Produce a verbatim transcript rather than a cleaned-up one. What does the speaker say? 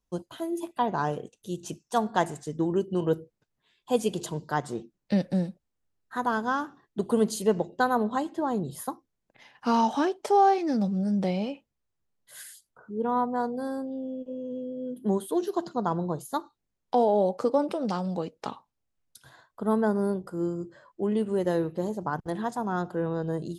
탄 색깔 나기 직전까지 이제 노릇노릇해지기 전까지 응, 응. 하다가 너 그러면 집에 먹다 남은 화이트 와인이 있어? 아, 화이트 와인은 없는데. 그러면은 뭐 소주 같은 거 남은 거 있어? 어어, 그건 좀 남은 거 있다. 그러면은 그 올리브에다 이렇게 해서 마늘 하잖아. 그러면은 이